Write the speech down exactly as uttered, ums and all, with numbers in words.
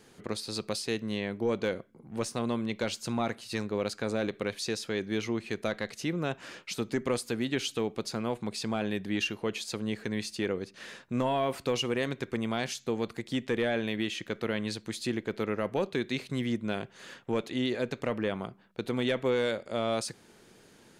Просто за последние годы в основном, мне кажется, маркетингово рассказали про все свои движухи так активно, что ты просто видишь, что у пацанов максимальный движ, и хочется в них инвестировать. Но в то же время ты понимаешь, что вот какие-то реальные вещи, которые они запустили, которые работают, их не видно. Вот, и это проблема. Поэтому я бы... Э,